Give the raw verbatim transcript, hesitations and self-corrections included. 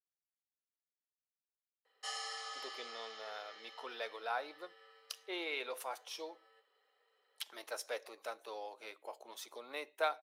che non eh, mi collego live e lo faccio mentre aspetto intanto che qualcuno si connetta.